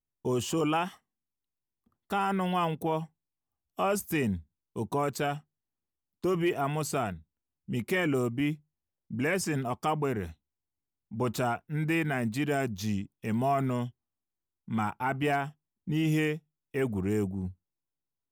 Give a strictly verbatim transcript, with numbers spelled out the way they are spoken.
Oshola, Kanu Nwankwo, Austin Okocha, Tobi Amusan, Mikel Obi, Blessing Okagbere bụcha ndị Naịjirịa ji eme ọnụ ma abịa n'ihe egwuregwu.